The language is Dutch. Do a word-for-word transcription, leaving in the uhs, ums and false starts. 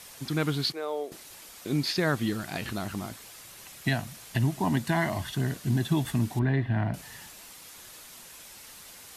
En toen hebben ze snel een Servier-eigenaar gemaakt. Ja, en hoe kwam ik daarachter? Met hulp van een collega